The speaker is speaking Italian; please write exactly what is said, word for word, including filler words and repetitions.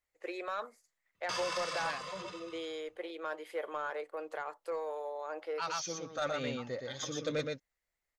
prima e ha concordato quindi prima di firmare il contratto anche assolutamente, assolutamente.